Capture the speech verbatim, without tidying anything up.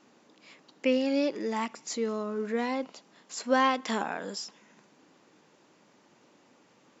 Billy likes your red sweaters.